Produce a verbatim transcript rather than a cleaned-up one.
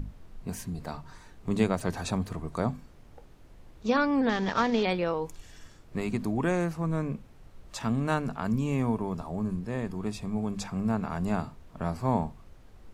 였습니다. 문제의 가사를 다시 한번 들어볼까요? 장난 아니에요. 네, 이게 노래에서는 장난 아니에요로 나오는데 노래 제목은 장난 아냐 라서